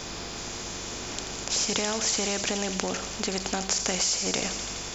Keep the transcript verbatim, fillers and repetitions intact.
сериал серебряный бор девятнадцатая серия